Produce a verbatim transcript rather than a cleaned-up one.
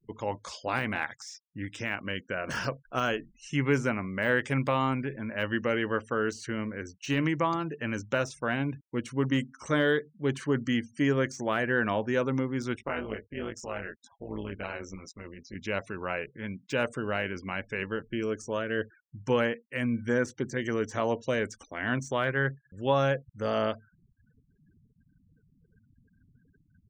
called Climax. You can't make that up. Uh, he was an American Bond, and everybody refers to him as Jimmy Bond, and his best friend, which would be Claire, which would be Felix Leiter in all the other movies, which, by the way, Felix Leiter totally dies in this movie too. Jeffrey Wright. And Jeffrey Wright is my favorite Felix Leiter. But in this particular teleplay, it's Clarence Leiter. What the...